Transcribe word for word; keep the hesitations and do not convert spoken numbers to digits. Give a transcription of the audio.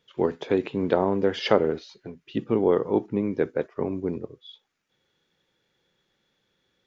were taking down their shutters and people were opening their bedroom windows.